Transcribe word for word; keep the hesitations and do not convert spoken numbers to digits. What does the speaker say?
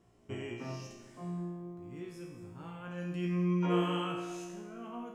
Wir warnen die Maske